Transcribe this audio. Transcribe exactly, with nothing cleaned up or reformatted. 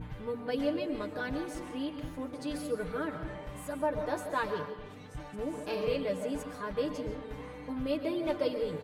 मुंबईअ में मकानी स्ट्रीट फूड जी सुरहाण ज़बरदस्त आहे। मूं अहिड़े लज़ीज़ खाधे जी उमेद ई न कई हुई।